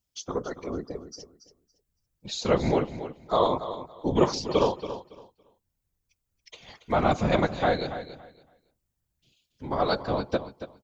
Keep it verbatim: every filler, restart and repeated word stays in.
اشتراك الجوائز، اشتراك مول اه وبرخص الطرق. ما انا هفهمك حاجة، ما على الكواتب